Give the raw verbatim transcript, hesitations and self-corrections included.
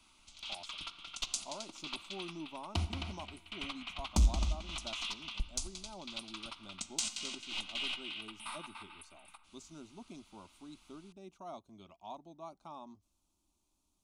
Awesome. Alright, so before we move on, here at The Motley Fool, we talk a lot about investing, and every now and then we recommend books, services, and other great ways to educate yourself. Listeners looking for a free thirty day trial can go to audible dot com